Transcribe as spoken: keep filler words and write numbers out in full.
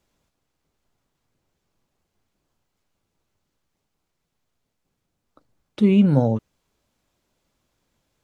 对于某